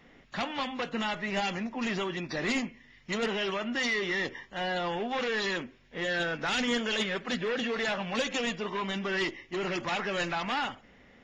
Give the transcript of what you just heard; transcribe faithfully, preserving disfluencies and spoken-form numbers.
Come அம்பத்னா ஃபீஹா மின் குல்லி ஸௌஜின் கரீம். இவர்கள் வந்து ஒவ்வொரு தானியங்களையும் எப்படி ஜோடி ஜோடியாக முளைக்க வைத்திருக்கிறோம் என்பதை இவர்கள் பார்க்க வேண்டாமா?